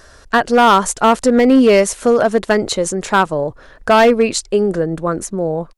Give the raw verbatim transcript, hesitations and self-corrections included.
At last, after many years full of adventures and travel, Guy reached England once more.